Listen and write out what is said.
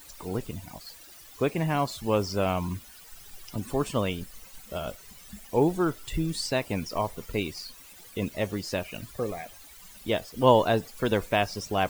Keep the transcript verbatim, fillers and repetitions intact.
Glickenhaus. Glickenhaus was, um, unfortunately, uh, over two seconds off the pace in every session. Per lap. Yes. Well, as for their fastest lap